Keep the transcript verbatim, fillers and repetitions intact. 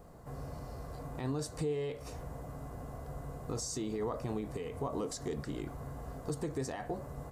And let's pick, let's see here, what can we pick? What looks good to you? Let's pick this apple.